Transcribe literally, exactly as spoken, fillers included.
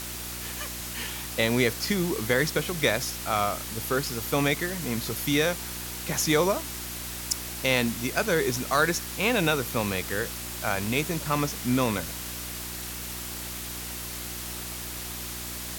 And we have two very special guests. Uh, the first is a filmmaker named Sofia Cacciola, and the other is an artist and another filmmaker, uh, Nathan Thomas Milner.